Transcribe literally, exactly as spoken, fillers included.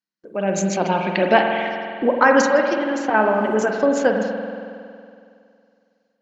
when I was in South Africa, but w I was working in a salon, it was a full service